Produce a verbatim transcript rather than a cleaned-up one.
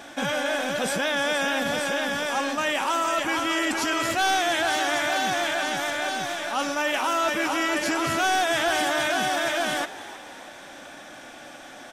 حسين الله يعابي فيك الخير الله يعابي فيك الخير